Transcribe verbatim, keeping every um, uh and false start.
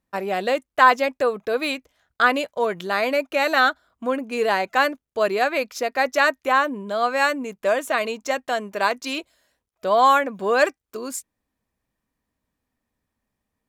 कार्यालय ताजें टवटवीत आनी ओडलायणें केलां म्हूण गिरायकान पर्यवेक्षकाच्या त्या नव्या नितळसाणीच्या तंत्राची तोंडभर तुस्त